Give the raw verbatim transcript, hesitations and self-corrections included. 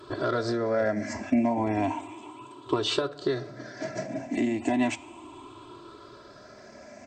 Развиваем новые площадки и, конечно,